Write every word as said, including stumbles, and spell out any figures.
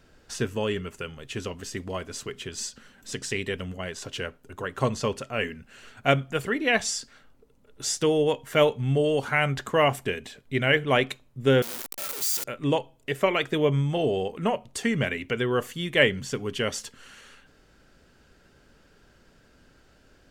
massive volume of them, which is obviously why the Switch has succeeded and why it's such a, a great console to own. Um, the three D S store felt more handcrafted, you know, like the a lot. It felt like there were more, not too many, but there were a few games that were just